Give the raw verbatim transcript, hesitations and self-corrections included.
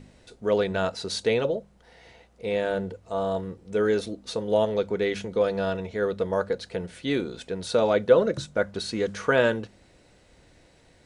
really not sustainable. And um, there is some long liquidation going on in here with the markets confused. And so I don't expect to see a trend